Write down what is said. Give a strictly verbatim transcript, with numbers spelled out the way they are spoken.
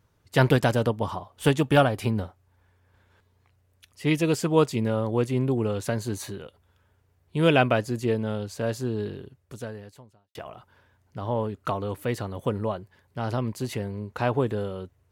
这样对大家都不好，所以就不要来听了。其实这个试播集呢，我已经录了三四次了，因为蓝白之间呢实在是不再冲啥小了，然后搞得非常的混乱。那他们之前开会的